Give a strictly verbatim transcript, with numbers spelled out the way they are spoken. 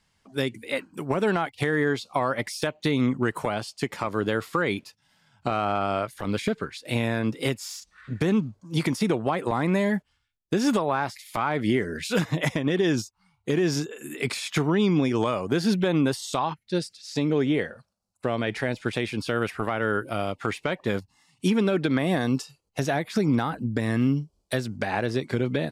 they it, whether or not carriers are accepting requests to cover their freight uh, from the shippers. And it's been, you can see the white line there. This is the last five years, and it is it is extremely low. This has been the softest single year from a transportation service provider uh, perspective, even though demand has actually not been as bad as it could have been.